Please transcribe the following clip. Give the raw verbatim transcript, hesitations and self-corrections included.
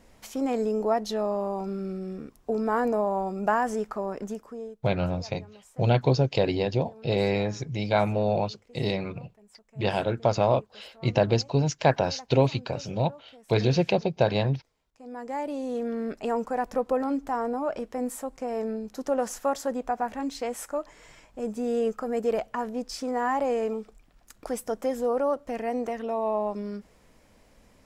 Fine il linguaggio mm, umano basico di cui Bueno, tutti no sé. abbiamo Una sempre cosa que haría yo es, bisogno e digamos, che em, io penso che viajar sia al vero pasado in questo y tal vez anche, cosas è la capita catastróficas, ¿no? spesso Pues yo sé que afectarían. che magari mm, è ancora troppo lontano e penso che mm, tutto lo sforzo di Papa Francesco è di, come dire, avvicinare mm, questo tesoro per renderlo mm,